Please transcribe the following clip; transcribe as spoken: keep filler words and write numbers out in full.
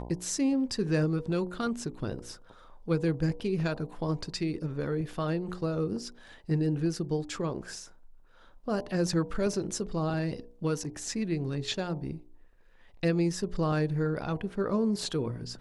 It seemed to them of no consequence whether Becky had a quantity of very fine clothes in invisible trunks. But as her present supply was exceedingly shabby, Emmy supplied her out of her own stores